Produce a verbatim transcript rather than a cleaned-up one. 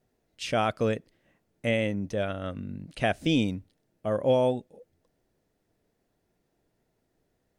chocolate, and um, caffeine are all